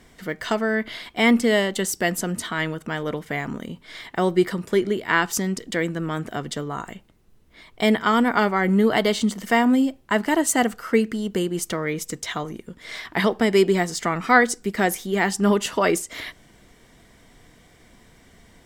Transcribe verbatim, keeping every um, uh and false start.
to recover, and to just spend some time with my little family. I will be completely absent during the month of July. In honor of our new addition to the family, I've got a set of creepy baby stories to tell you. I hope my baby has a strong heart because he has no choice